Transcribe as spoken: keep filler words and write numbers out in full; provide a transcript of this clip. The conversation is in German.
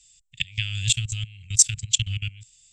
Egal, ich würde sagen, das fährt uns schon einmal.